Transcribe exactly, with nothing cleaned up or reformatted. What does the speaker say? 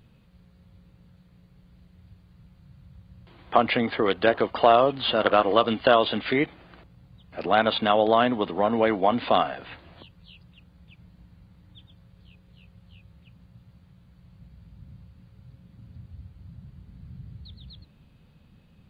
Punching through a deck of clouds at about eleven thousand feet, Atlantis now aligned with runway one five.